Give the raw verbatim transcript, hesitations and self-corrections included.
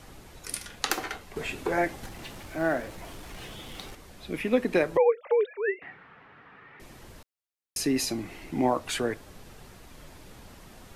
Push it back. All right. So if you look at that, see some marks right